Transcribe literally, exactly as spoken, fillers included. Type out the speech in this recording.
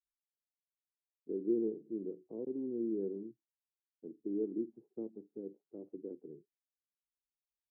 Der binne yn de ôfrûne jierren in pear lytse stappen set ta ferbetterings.